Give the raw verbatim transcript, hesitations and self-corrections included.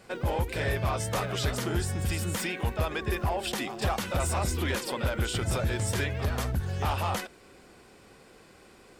Okay, was dann? Du schenkst mir höchstens diesen Sieg und damit den Aufstieg. Tja, das hast du jetzt von deinem Beschützerinstinkt. Aha.